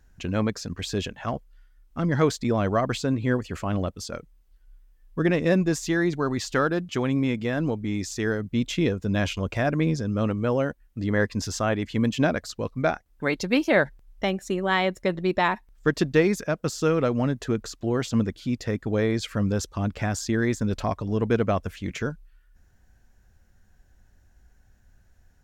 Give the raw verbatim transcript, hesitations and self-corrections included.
Genomics and Precision Health. I'm your host, Eli Robertson, here with your final episode. We're going to end this series where we started. Joining me again will be Sarah Beachy of the National Academies and Mona Miller of the American Society of Human Genetics. Welcome back. Great to be here. Thanks, Eli. It's good to be back. For today's episode, I wanted to explore some of the key takeaways from this podcast series and to talk a little bit about the future.